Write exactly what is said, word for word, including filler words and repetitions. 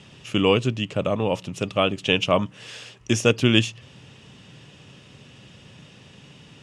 für Leute, die Cardano auf dem zentralen Exchange haben, ist natürlich